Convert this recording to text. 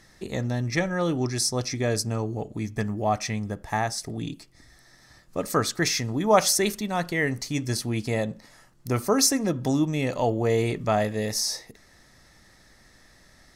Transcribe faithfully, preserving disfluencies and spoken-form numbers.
and then generally we'll just let you guys know what we've been watching the past week. But first, Christian, we watched Safety Not Guaranteed this weekend. The first thing that blew me away by this